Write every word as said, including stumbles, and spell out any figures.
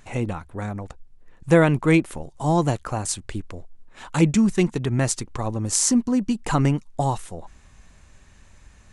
Haydock rattled. "They're ungrateful, all that class of people. I do think the domestic problem is simply becoming awful."